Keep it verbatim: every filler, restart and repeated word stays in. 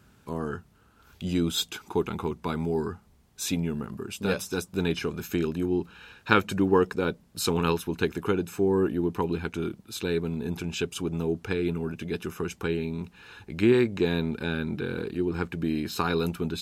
are used, quote unquote, by more senior members. That's yes. that's the nature of the field. You will have to do work that someone else will take the credit for. You will probably have to slave in internships with no pay in order to get your first paying gig, and and uh, you will have to be silent when the